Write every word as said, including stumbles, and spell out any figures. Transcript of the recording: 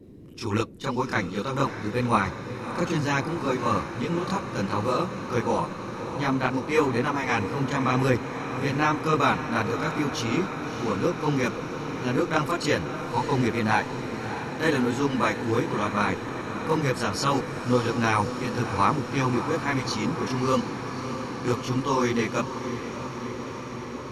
chủ lực trong bối cảnh nhiều tác động từ bên ngoài. Các chuyên gia cũng gợi mở những nút thắt cần tháo gỡ, cởi bỏ nhằm đạt mục tiêu đến năm hai không ba mươi, Việt Nam cơ bản đạt được các tiêu chí của nước công nghiệp, là nước đang phát triển, có công nghiệp hiện đại. Đây là nội dung bài cuối của loạt bài Công nghiệp giảm sâu, nội lực nào hiện thực hóa mục tiêu nghị quyết hai mươi chín của Trung ương, được chúng tôi đề cập.